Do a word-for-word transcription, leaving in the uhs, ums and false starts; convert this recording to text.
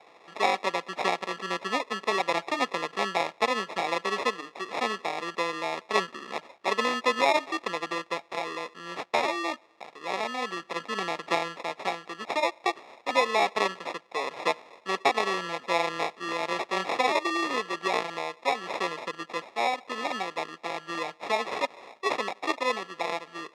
ideata da P C A Trentino tivù in collaborazione con l'azienda provinciale per i servizi sanitari del Trentino. L'argomento di oggi, come vedete alle mie spalle, parleremo di Trentino Emergenza centodiciotto e del pronto soccorso. Ne parleremo con i responsabili, vediamo quali sono i servizi offerti, le modalità di accesso, insomma cercheremo di darvi